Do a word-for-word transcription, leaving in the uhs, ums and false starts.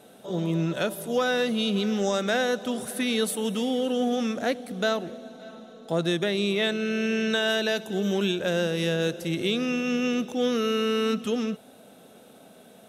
من أفواههم وما تخفي صدورهم أكبر قد بينا لكم الآيات إن كنتم